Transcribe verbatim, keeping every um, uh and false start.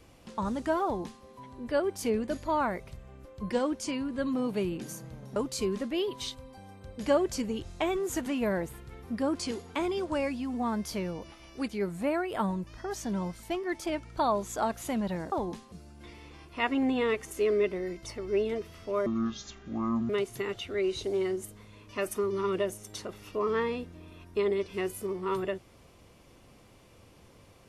On the go. Go to the park. Go to the movies. Go to the beach. Go to the ends of the earth. Go to anywhere you want to with your very own personal fingertip pulse oximeter. Oh. Having the oximeter to reinforce where my saturation is has allowed us to fly, and it has allowed us